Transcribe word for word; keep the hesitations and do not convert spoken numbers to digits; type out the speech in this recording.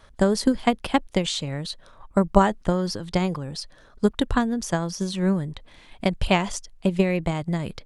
Those who had kept their shares, or bought those of Danglars, looked upon themselves as ruined, and passed a very bad night.